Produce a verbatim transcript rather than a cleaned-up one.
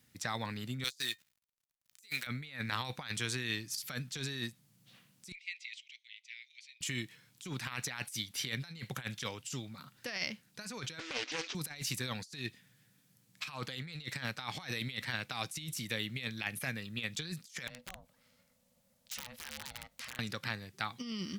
交往，你一定就是见个面，然后不然就是分，就是今天结束就回家，或是你去住他家几天，但你也不可能久住嘛。对。但是我觉得每天住在一起这种是好的一面你也看得到，坏的一面也看得到，积极的一面、懒散的一面，就是全部全方位的你都看得到。嗯。